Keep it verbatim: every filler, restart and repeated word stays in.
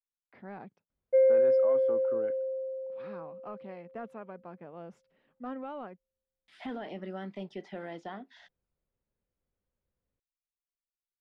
Correct. That is also correct. Wow. Okay, that's on my bucket list. Manuela. Hello, everyone. Thank you, Teresa.